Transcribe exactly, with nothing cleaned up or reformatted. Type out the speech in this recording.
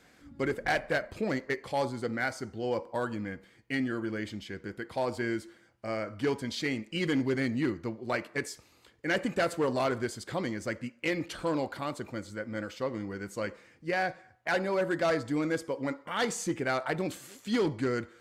But if at that point it causes a massive blow up argument in your relationship, if it causes uh, guilt and shame, even within you, the like it's, and I think that's where a lot of this is coming, is like the internal consequences that men are struggling with. It's like, yeah, I know every guy is doing this, but when I seek it out, I don't feel good